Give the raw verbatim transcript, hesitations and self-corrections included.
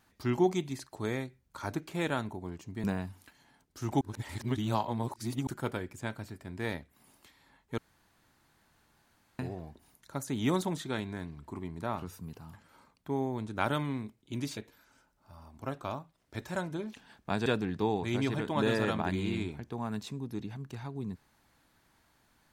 불고기 디스코의 가득해라는 곡을 준비했는데 네. 불고기 어머 익숙하다 이렇게 생각하실 텐데 네. 각세 이현송 씨가 있는 그룹입니다. 그렇습니다. 또 이제 나름 인디시 아, 뭐랄까 베테랑들 마저자들도 이미 활동하는 네, 사람들이 많이 활동하는 친구들이 함께 하고 있는